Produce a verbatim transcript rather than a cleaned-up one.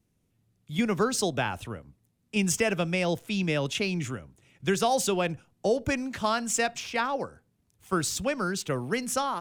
universal bathroom instead of a male-female change room. There's also an open concept shower for swimmers to rinse off